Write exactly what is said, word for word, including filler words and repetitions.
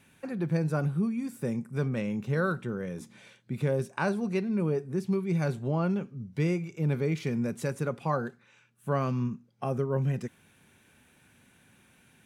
It depends on who you think the main character is, because as we'll get into it, this movie has one big innovation that sets it apart from other romantic